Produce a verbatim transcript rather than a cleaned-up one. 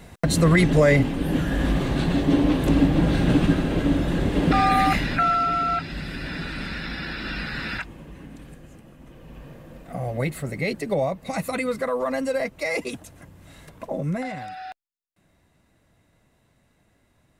That's the replay. Oh, wait for the gate to go up. I thought he was going to run into that gate. Oh, man.